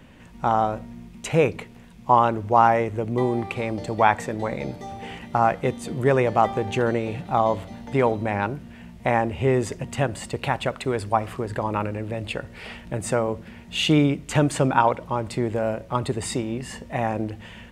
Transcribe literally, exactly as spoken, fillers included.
uh, take on why the moon came to wax and wane. Uh, it's really about the journey of the old man and his attempts to catch up to his wife who has gone on an adventure. And so she tempts him out onto the, onto the seas, and